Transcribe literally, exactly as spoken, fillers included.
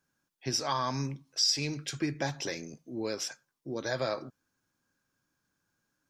His arm seemed to be battling with whatever